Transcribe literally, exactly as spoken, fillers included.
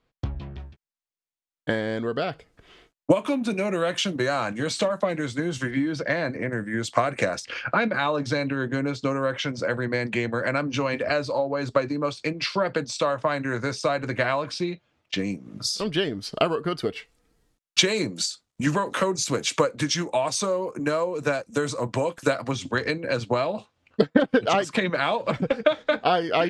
And we're back. Welcome to No Direction Beyond, your Starfinders news, reviews, and interviews podcast. I'm Alexander Agunas, No Direction's Everyman Gamer, and I'm joined, as always, by the most intrepid Starfinder this side of the galaxy, James. I'm James. I wrote Code Switch. James, you wrote Code Switch, but did you also know that there's a book that was written as well? It just I, came out. I, I